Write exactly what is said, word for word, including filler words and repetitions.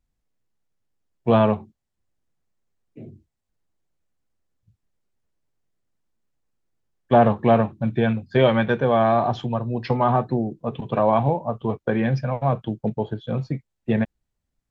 Claro. Claro, claro, entiendo. Sí, obviamente te va a sumar mucho más a tu, a tu trabajo, a tu experiencia, ¿no? A tu composición, si tienes.